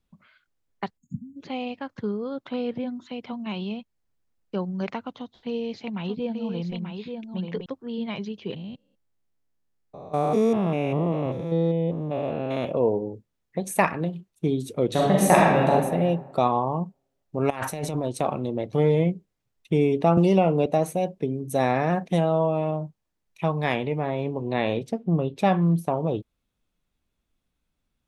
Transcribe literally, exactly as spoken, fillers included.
đặt xe các thứ, thuê riêng xe theo ngày ấy, kiểu người ta có cho thuê xe máy riêng không để mình máy riêng mình tự túc đi lại di chuyển ấy. Ở khách sạn ấy thì ở trong khách sạn người ta sẽ có một loạt xe cho mày chọn để mày thuê ấy. Thì tao nghĩ là người ta sẽ tính giá theo ờ, theo ngày đấy mày, một ngày chắc mấy trăm sáu bảy